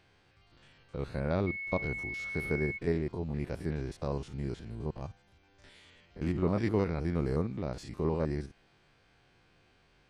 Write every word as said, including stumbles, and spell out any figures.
El general Pappenfuss, jefe de telecomunicaciones de Estados Unidos en Europa, el diplomático Bernardino León, la psicóloga y